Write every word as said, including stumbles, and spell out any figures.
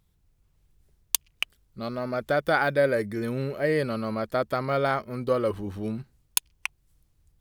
Nɔnɔmetata aɖe le gli ŋu eye nɔnɔmetata me la, ŋdɔ le ŋuŋum.